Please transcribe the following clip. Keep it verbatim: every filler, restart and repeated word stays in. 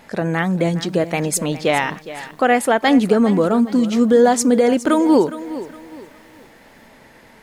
renang, dan juga tenis meja. Korea Selatan juga memborong tujuh belas medali perunggu.